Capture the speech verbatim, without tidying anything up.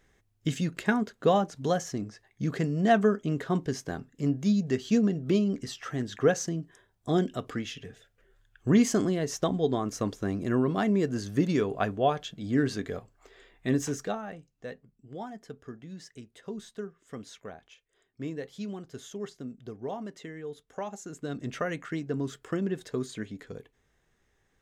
If you count God's blessings, you can never encompass them. Indeed, the human being is transgressing, unappreciative. Recently, I stumbled on something, and it reminded me of this video I watched years ago. And it's this guy that wanted to produce a toaster from scratch, meaning that he wanted to source them, the raw materials, process them, and try to create the most primitive toaster he could.